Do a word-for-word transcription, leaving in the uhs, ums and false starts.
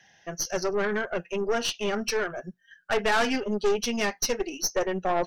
As a learner of English and German, I value engaging activities that involve